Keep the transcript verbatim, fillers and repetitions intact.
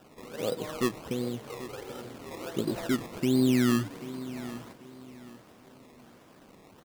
Got the sixteen. Got the sixteen.